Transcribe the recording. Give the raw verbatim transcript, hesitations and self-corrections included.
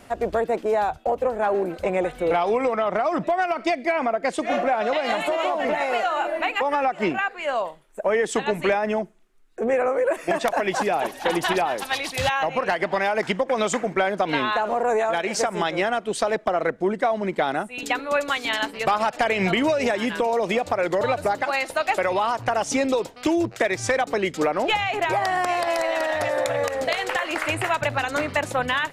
Happy birthday aquí a otro Raúl en el estudio. Raúl, uno, Raúl, póngalo aquí en cámara, que es su cumpleaños. Venga, venga, póngalo aquí. Venga, póngalo aquí. Rápido. Hoy es su Venga, cumpleaños. Sí. Míralo, mira. Muchas felicidades, felicidades. Felicidades. No, porque hay que poner al equipo cuando es su cumpleaños también. Claro. Estamos rodeados. Larissa, mañana tú sales para República Dominicana. Sí, ya me voy mañana. Si vas a estar en vivo desde allí todos los días para el Gorro y la Placa. Por supuesto que pero sí. vas a estar haciendo tu tercera película, ¿no? Yay, Raúl. Yay. Listísima preparando mi personaje.